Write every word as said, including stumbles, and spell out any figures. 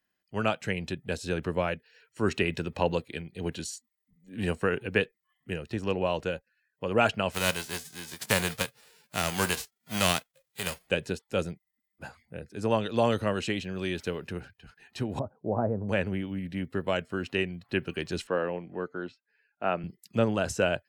we're not trained to necessarily provide first aid to the public, in, in which is, you know, for a bit, you know, it takes a little while to, well, the rationale for that is, is, is extended, but um, we're just not, you know, that just doesn't, it's a longer longer conversation really as to, to, to, to why and when we, we do provide first aid, and typically just for our own workers. Um, nonetheless, uh,